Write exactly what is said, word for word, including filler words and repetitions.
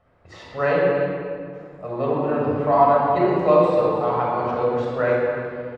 spray a little bit of the product, getting close so it's not have much overspray.